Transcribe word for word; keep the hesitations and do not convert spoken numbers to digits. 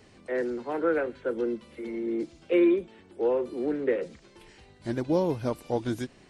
and one hundred seventy-eight was wounded. And the World Health Organization